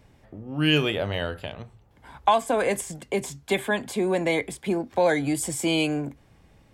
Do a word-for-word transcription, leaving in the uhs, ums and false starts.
really American. Also, it's it's different, too, when there's people are used to seeing